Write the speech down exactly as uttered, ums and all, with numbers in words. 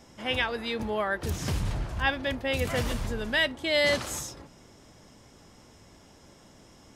hang out with you more because I haven't been paying attention to the med kits.